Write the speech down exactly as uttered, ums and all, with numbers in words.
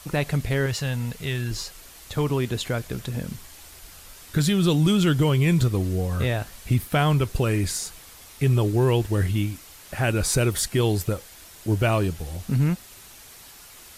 that comparison is totally destructive to him. Because he was a loser going into the war. Yeah. He found a place in the world where he had a set of skills that were valuable. Mm-hmm.